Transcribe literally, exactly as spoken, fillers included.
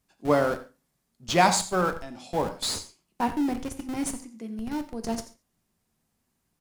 where Jasper and Horace. Υπάρχουν μερικές στιγμές σε αυτή την ταινία όπου ο Jasper